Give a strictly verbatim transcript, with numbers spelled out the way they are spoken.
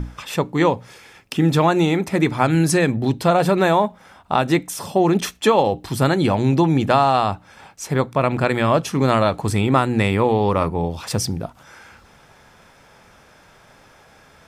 하셨고요. 김정아님, 테디 밤새 무탈하셨나요? 아직 서울은 춥죠? 부산은 영도입니다. 새벽바람 가르며 출근하라 고생이 많네요. 라고 하셨습니다.